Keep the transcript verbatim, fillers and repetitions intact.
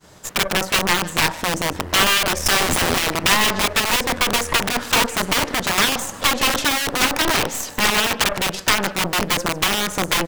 se transformar desafios em vitórias, sonhos em realidade, até mesmo para descobrir forças dentro de nós que a gente não conhece. Não é para acreditar no poder das mudanças, da